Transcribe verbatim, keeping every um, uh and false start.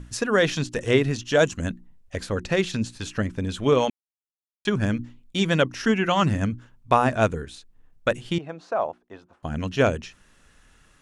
considerations to aid his judgment, exhortations to strengthen his will to him, even obtruded on him by others. But he himself is the final judge.